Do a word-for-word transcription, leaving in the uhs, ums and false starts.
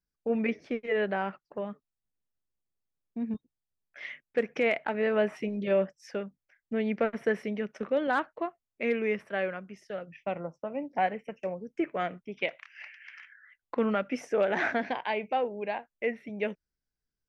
un bicchiere d'acqua. Mh-mh. Perché aveva il singhiozzo. Non gli passa il singhiozzo con l'acqua e lui estrae una pistola per farlo spaventare e sappiamo tutti quanti che con una pistola hai paura e il singhiozzo